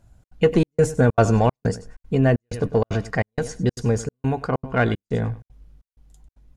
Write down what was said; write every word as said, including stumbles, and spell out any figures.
Это единственная возможность и надежда положить конец бессмысленному кровопролитию.